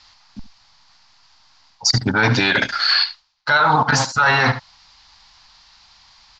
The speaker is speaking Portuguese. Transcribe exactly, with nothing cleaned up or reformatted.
Nossa, que doideira. Cara, eu vou precisar ir.